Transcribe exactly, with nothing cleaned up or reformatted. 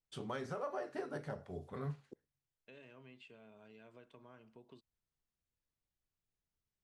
mas ela vai ter daqui a pouco, né? É, realmente, a I A vai tomar em poucos